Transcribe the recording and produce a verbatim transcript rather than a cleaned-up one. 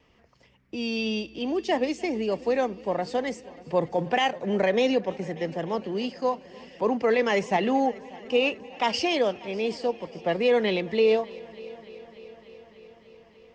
Y, y muchas veces, digo, fueron por razones, por comprar un remedio porque se te enfermó tu hijo, por un problema de salud, que cayeron en eso porque perdieron el empleo.